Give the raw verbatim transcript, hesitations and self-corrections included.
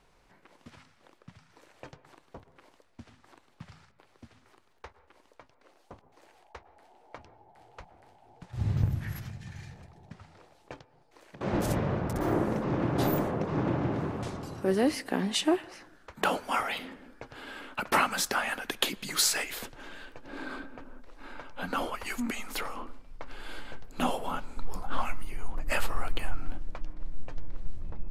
Were those gunshots? Don't worry. I promised Diana to keep you safe. I know what you've been through. No one will harm you ever again.